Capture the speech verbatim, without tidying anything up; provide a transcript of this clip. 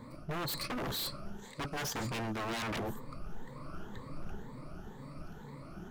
Oh, excuse. It must have been the window.